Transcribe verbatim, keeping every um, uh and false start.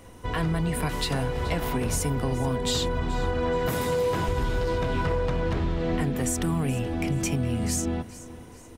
and manufacture every single watch. And the story continues.